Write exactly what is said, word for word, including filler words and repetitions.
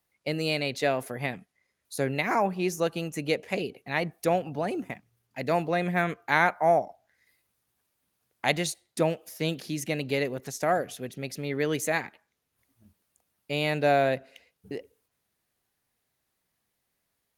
in the N H L for him. So now he's looking to get paid, and I don't blame him. I don't blame him at all. I just don't think he's going to get it with the Stars, which makes me really sad. And uh,